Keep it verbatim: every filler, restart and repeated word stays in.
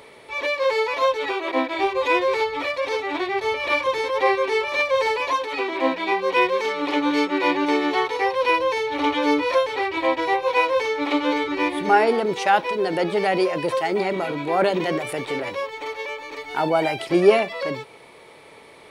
Smailem chatten na vegelari agastanya mar boran da na vegelari. Awala kliye kad